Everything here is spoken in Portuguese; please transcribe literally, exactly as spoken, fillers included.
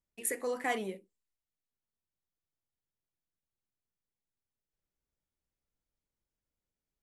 que você colocaria?